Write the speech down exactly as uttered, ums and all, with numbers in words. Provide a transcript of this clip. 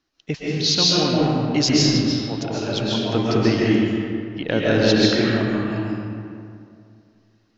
If someone isn't what others want them to be, the others become